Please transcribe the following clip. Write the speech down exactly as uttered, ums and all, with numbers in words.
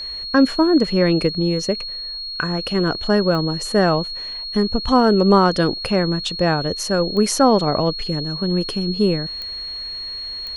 I'm fond of hearing good music. I cannot play well myself, and Papa and Mama don't care much about it, so we sold our old piano when we came here.